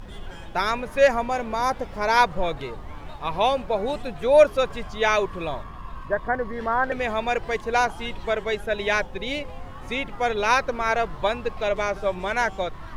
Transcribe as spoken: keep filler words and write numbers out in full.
तामसे हमर माथ खराब भऽ गेल आ हम बहुत जोरसँ चिचिया उठलहुँ जखन विमानमे हमर पछिला सीट पर बैसल यात्री सीट पर लात मारब बन्द करबासँ मना कऽ